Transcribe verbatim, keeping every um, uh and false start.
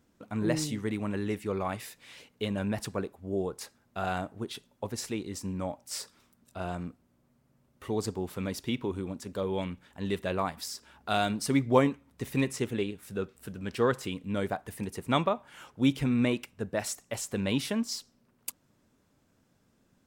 unless mm. you really want to live your life in a metabolic ward, uh, which obviously is not um, plausible for most people who want to go on and live their lives. Um, so we won't definitively, for the for the majority, know that definitive number. We can make the best estimations.